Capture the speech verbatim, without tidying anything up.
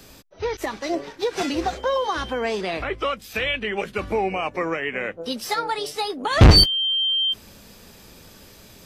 Here's something. You can be the boom operator. I thought Sandy was the boom operator. Did somebody say boom?